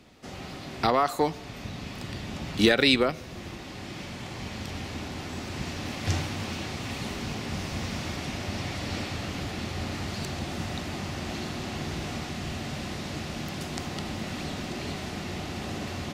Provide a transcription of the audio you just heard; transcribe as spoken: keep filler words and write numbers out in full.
abajo y arriba.